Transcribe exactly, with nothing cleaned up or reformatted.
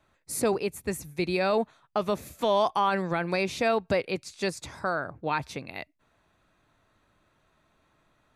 So it's this video of a full-on runway show, but it's just her watching it.